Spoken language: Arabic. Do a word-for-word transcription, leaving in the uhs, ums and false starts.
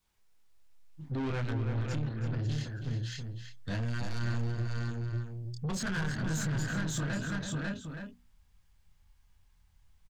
دور بص انا بس هسألك سؤال سؤال سؤال